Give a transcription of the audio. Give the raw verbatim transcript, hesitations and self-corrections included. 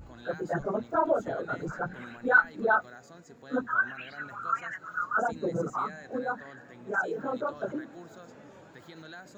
con lazos, con instituciones, con humanidad y con el corazón se pueden formar grandes cosas sin necesidad de tener todos los tecnicismos y todos los recursos, tejiendo lazos.